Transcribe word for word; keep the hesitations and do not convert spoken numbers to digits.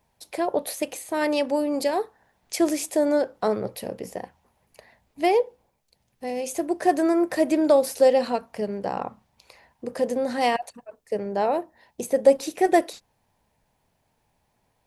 dakika otuz sekiz saniye boyunca çalıştığını anlatıyor bize. Ve e, işte bu kadının kadim dostları hakkında, bu kadının hayatı hakkında işte dakika dakika